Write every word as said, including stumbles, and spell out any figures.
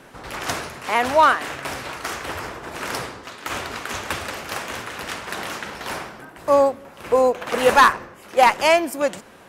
and one. Oop, oop, riba. Yeah, ends with